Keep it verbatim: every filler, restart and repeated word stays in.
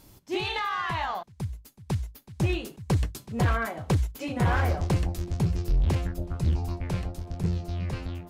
Denial! Denial! Denial!